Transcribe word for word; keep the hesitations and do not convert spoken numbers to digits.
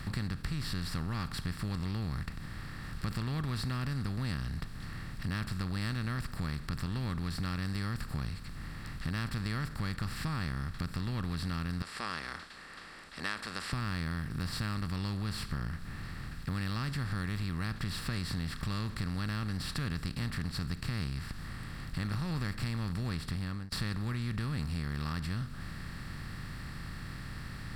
broke into pieces the rocks before the Lord. But the Lord was not in the wind. And after the wind, an earthquake, but the Lord was not in the earthquake. And after the earthquake, a fire, but the Lord was not in the fire. And after the fire, the sound of a low whisper. And when Elijah heard it, he wrapped his face in his cloak and went out and stood at the entrance of the cave. And behold, there came a voice to him and said, "What are you doing here, Elijah?"